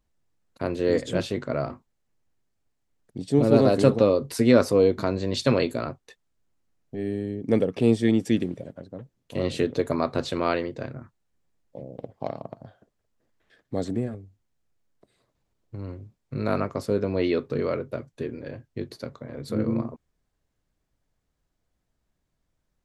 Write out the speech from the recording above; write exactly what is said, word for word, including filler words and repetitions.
感じらしいから、まあ、だからちょっと次はそういう感じにしてもいいかなって。えー、なんだろう、研修についてみたいな感じかな。研修というか、まあ、立ち回りみたいな。はい。真面目やん。うん。な、なんかそれでもいいよと言われたっていうね、言ってたからね、それはまあ。